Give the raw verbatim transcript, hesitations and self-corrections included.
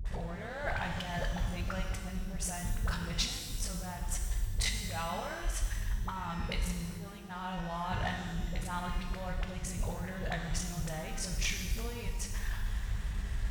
order, I get, I think, like ten percent commission, so that's two dollars. Um, it's really not a lot, and it's not like people are placing orders every single day, so truthfully, it's